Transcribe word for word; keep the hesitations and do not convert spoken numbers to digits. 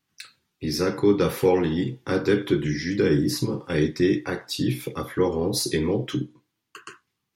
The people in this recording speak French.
Isacco da Forlì, adepte du judaïsme, a été actif à Florence et Mantoue.